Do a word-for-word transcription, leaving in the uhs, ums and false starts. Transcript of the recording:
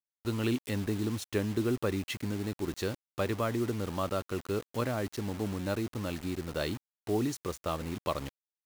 ങ്ങളിൽ എന്തെങ്കിലും സ്റ്റണ്ടുകൾ പരീക്ഷിക്കുന്നതിനെക്കുറിച്ച് പരിപാടിയുടെ നിർമ്മാതാക്കൾക്ക് ഒരാഴ്ച മുമ്പ് മുന്നറിയിപ്പ് നൽകിയിരുന്നതായി പോലീസ് പ്രസ്താവനയിൽ പറഞ്ഞു.